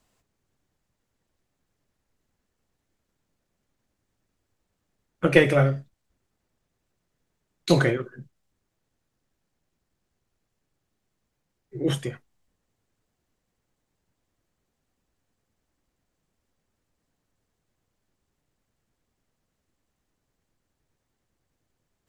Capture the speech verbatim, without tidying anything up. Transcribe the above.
Ok, claro. Ok, ok. Hostia.